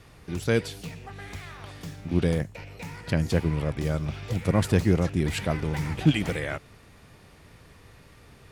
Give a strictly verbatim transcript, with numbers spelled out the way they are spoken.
Duzet, gure Txantxako irratian, Donostiako irrati euskaldun librean.